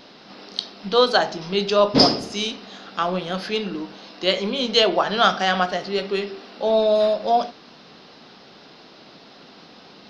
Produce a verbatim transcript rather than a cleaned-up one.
those are the major points tí àwọn èèyàn fi ń lò. Then ìmí dẹ̀ wà nínú Ankara Matter tó yẹ pé ó ó